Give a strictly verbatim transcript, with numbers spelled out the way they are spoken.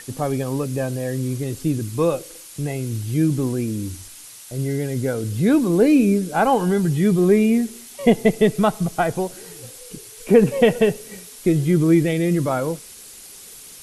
you're probably going to look down there and you're going to see the book named Jubilees. And you're going to go, Jubilees? I don't remember Jubilees in my Bible. Because Jubilees ain't in your Bible.